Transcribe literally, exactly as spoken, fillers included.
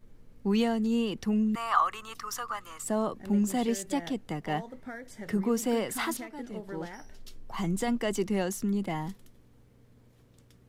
우연히 동네 어린이 도서관에서 봉사를 시작했다가 그곳에 사수가 되고 관장까지 되었습니다.